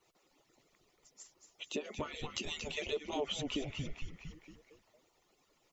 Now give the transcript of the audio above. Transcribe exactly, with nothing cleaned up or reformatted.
Где мои деньги, Лебовский?